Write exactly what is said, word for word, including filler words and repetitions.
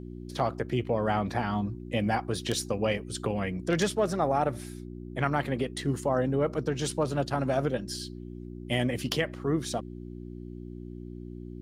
talk to people around town, and that was just the way it was going. There just wasn't a lot of, and I'm not going to get too far into it, but there just wasn't a ton of evidence. And if you can't prove something,